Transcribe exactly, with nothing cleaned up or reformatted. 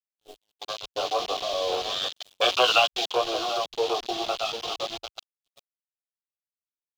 Es verdad que con el